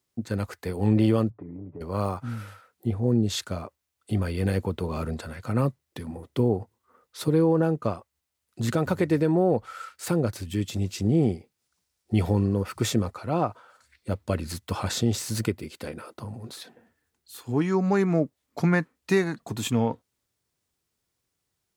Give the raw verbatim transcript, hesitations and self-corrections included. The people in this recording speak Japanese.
じゃなくてオンリーワンっていう意味では、うん、日本にしか今言えないことがあるんじゃないかなって思うと、それをなんか時間かけてでもさんがつじゅういちにちに日本の福島からやっぱりずっと発信し続けていきたいなと思うんですよね。そういう思いも込めて今年の